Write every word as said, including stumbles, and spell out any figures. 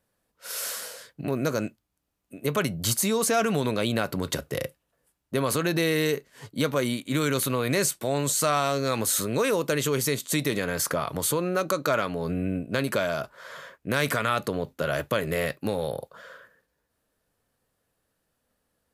もうなんかやっぱり実用性あるものがいいなと思っちゃって。でまあそれでやっぱりいろいろそのねスポンサーがもうすごい大谷翔平選手ついてるじゃないですか。もうその中からもう何かないかなと思ったらやっぱりねもう